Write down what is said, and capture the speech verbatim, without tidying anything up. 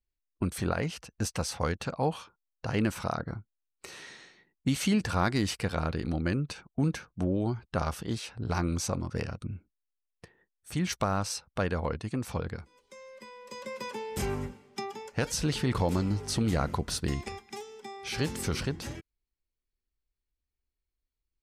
Und vielleicht ist das heute auch deine Frage. Wie viel trage ich gerade im Moment und wo darf ich langsamer werden? Viel Spaß bei der heutigen Folge. Herzlich willkommen zum Jakobsweg. Schritt für Schritt